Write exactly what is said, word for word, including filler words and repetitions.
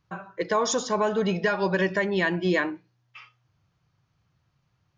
eta oso zabaldurik dago Bretainia Handian.